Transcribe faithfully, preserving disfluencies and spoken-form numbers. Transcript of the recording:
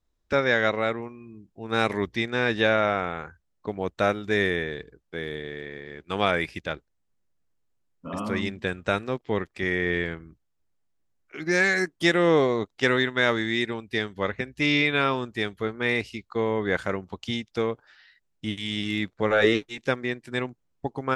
trata de agarrar un, una rutina ya como tal de, de nómada digital. Estoy Ah, intentando porque eh, quiero, quiero irme a vivir un tiempo a Argentina, un tiempo en México, viajar un poquito y por ahí también tener un poco más